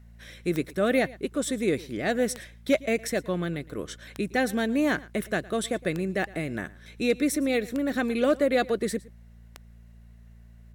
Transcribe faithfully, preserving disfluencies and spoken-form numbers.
Η Βικτόρια είκοσι δύο χιλιάδες και έξι ακόμα νεκρούς. Η Τασμανία επτακόσια πενήντα ένα. Οι επίσημοι αριθμοί είναι χαμηλότεροι από τις